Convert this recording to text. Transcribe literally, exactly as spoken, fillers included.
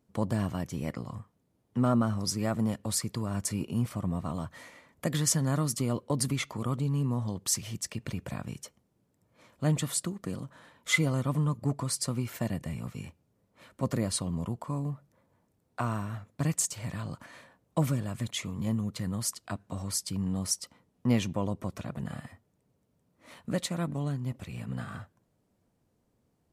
podávať jedlo. Mama ho zjavne o situácii informovala, takže sa na rozdiel od zvyšku rodiny mohol psychicky pripraviť. Len čo vstúpil, šiel rovno ku koscovi Feredejovi. Potriasol mu rukou a predstieral oveľa väčšiu nenútenosť a pohostinnosť, než bolo potrebné. Večera bola nepríjemná.